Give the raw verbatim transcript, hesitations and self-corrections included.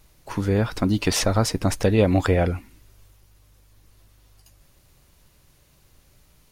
Vancouver tandis que Sarah s'est installée à Montréal.